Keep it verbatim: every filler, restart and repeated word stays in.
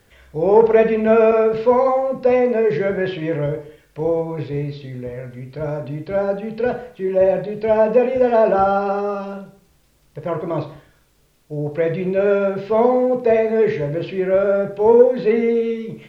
Auprès d'une fontaine, je me suis reposé sur l'air du tra, du tra, du tra, sur l'air du tra, derrière la la. Ça recommence. Auprès d'une fontaine, je me suis reposé